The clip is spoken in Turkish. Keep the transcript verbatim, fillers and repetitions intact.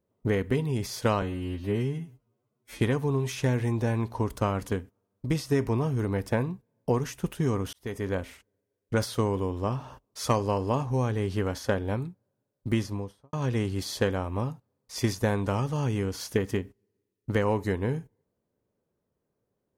ve Beni İsrail'i Firavun'un şerrinden kurtardı. Biz de buna hürmeten oruç tutuyoruz dediler. Resulullah sallallahu aleyhi ve sellem, biz Musa aleyhisselama sizden daha layığız dedi ve o günü